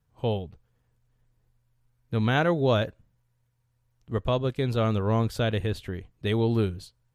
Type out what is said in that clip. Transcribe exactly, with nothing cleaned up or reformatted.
hold. No matter what, Republicans are on the wrong side of history. They will lose.